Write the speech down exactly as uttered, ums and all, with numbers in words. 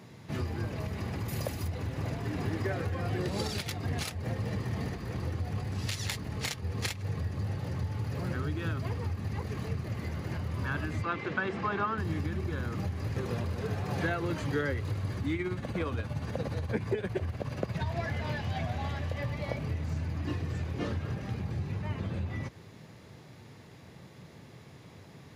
You got it down there. There we go. Now just slap the faceplate on and you're good to go. That looks great. You killed it. Y'all work on it like on every day.